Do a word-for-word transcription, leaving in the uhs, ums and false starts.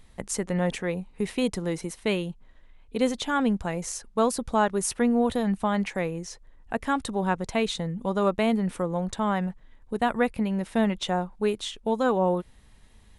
said the notary, who feared to lose his fee. "It is a charming place, well supplied with spring water and fine trees, a comfortable habitation, although abandoned for a long time, without reckoning the furniture, which, although old,